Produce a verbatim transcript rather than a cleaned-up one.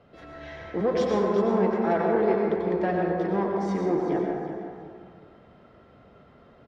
Вот что он думает о роли документального кино сегодня.